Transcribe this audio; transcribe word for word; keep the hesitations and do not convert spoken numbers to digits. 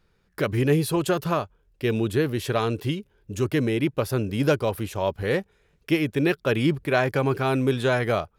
کبھی نہیں سوچا تھا کہ مجھے وشرانتھی، جو کہ میری پسندیدہ کافی شاپ ہے، کے اتنے قریب کرایے کا مکان مل جائے گا!